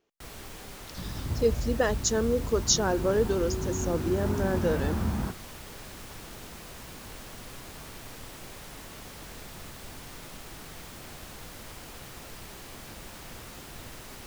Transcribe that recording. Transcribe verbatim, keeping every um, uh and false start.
طفلی بچم یه کت شلوار درست حسابی هم نداره.